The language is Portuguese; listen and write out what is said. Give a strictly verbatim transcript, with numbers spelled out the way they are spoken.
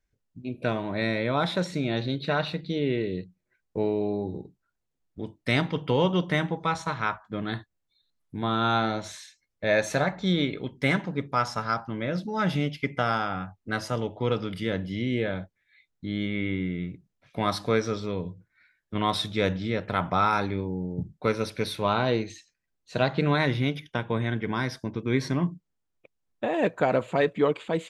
Então, é, eu acho assim, a gente acha que o, o tempo todo, o tempo passa rápido, né? Mas é, será que o tempo que passa rápido mesmo, ou a gente que está nessa loucura do dia a dia e com as coisas do, do nosso dia a dia, trabalho, coisas pessoais, será que não é a gente que está correndo demais com tudo isso, não? É, cara, faz, pior que faz